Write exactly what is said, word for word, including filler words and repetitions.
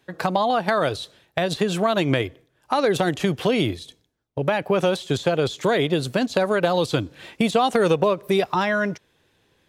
Kamala Harris as his running mate. Others aren't too pleased. Well, back with us to set us straight is Vince Everett Ellison. He's author of the book, The Iron